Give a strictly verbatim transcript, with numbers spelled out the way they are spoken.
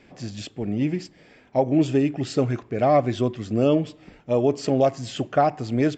disponíveis. Alguns veículos são recuperáveis, outros não, outros são lotes de sucatas mesmo,